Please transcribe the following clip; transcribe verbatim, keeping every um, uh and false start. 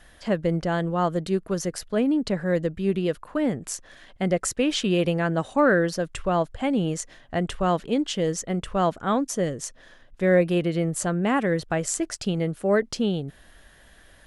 have been done while the Duke was explaining to her the beauty of quints and expatiating on the horrors of twelve pennies and twelve inches and twelve ounces, variegated in some matters by sixteen and fourteen.